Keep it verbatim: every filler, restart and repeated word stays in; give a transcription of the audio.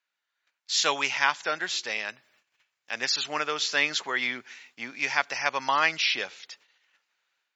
So we have to understand, and this is one of those things where you, you, you have to have a mind shift.